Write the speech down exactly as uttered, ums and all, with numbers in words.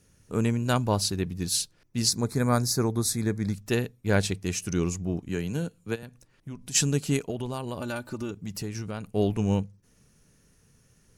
öneminden bahsedebiliriz. Biz Makine Mühendisleri Odası ile birlikte gerçekleştiriyoruz bu yayını ve yurt dışındaki odalarla alakalı bir tecrüben oldu mu?